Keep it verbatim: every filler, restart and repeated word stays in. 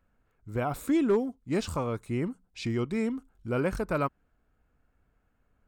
ואפילו יש חרקים שיודעים ללכת על